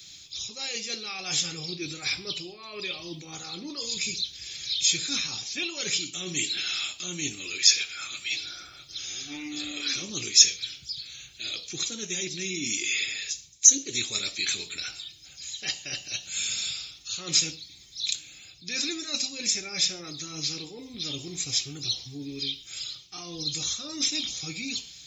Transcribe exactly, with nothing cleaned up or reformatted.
خدای جل علا شانه دې د رحمت واوري او بارانونه وکړي چې ښه حاصل ورکړي. امین امین مولوي صاحب امین. ښه مولوي صاحب پوښتنه دې عیب نه وي څنګه دې خورا پیښه وکړه؟ خان صاحب د زړه مې راته وویل چې راشه دا زرغون زرغون فصلونه به هم وګوري او د خان صاحب خوږې